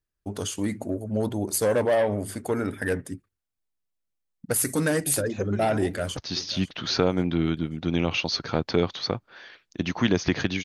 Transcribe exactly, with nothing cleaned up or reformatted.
وتشويق وغموض وإثارة بقى، وفي كل الحاجات دي. بس يكون نهايته C'est سعيدة très بالله عليك، عشان artistique, tout ça, même de, de donner leur chance au créateur, tout ça. Et du coup, il laisse les crédits